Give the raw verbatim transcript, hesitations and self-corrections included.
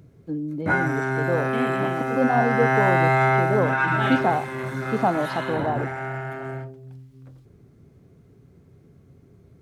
住んでるんですけど、まあ、国内旅行ですけど、あの、はい。ピサピサの斜塔がある